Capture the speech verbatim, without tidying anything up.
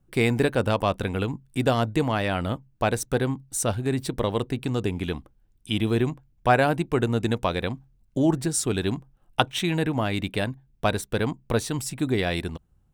കേന്ദ്രകഥാപാത്രങ്ങളും ഇതാദ്യമായാണ് പരസ്പരം സഹകരിച്ച് പ്രവർത്തിക്കുന്നതെങ്കിലും ഇരുവരും പരാതിപ്പെടുന്നതിന് പകരം ഊർജ്ജസ്വലരും അക്ഷീണരുമായിരിക്കാൻ പരസ്പരം പ്രശംസിക്കുകയായിരുന്നു.